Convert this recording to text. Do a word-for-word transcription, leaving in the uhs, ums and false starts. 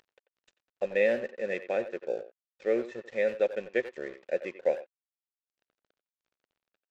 A man in a bicycle throws his hands up in victory as he crosses.